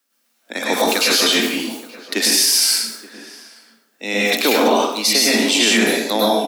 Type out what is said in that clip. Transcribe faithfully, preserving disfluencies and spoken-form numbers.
えー、ポッドキャスト ジェーピー です。えー、今日はにせんにじゅうねんの